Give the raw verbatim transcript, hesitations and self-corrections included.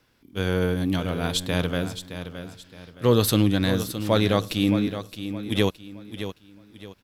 Ö, nyaralást tervez. Ródoszon ugyanez, Falirakin, ugye ott